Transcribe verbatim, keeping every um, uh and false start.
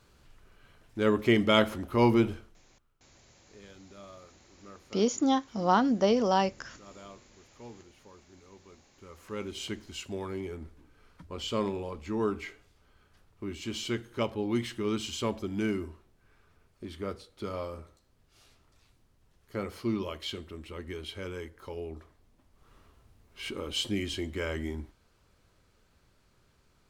Never came back from COVID. Песня One Day Like. Not out with COVID as far as we know, but uh, Fred is sick this morning, and my son-in-law George, who was just sick a couple of weeks ago. This is something new. He's got uh, kind of flu-like symptoms, I guess, headache, cold, uh, sneezing, gagging.